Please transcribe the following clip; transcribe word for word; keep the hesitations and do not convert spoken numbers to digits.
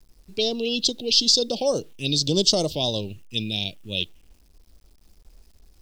Bam really took what she said to heart and is going to try to follow in that, like,